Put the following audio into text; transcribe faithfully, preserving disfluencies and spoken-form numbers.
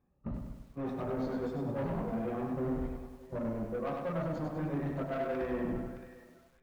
Esta vez es un poco de avance, pero vas con la sensación de que esta tarde